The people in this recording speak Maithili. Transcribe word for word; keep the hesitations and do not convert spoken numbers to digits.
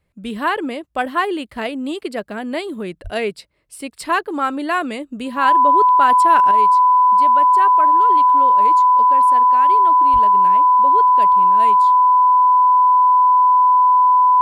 बिहारमे पढ़ाइ लिखाइ नीक जकाँ नहि होइत अछि, शिक्षाक मामिलामे बिहार बहुत पाछा अछि, जे बच्चा पढ़लो लिखलो अछि ओकर सरकारी नौकरी लगनाय बहुत कठिन अछि।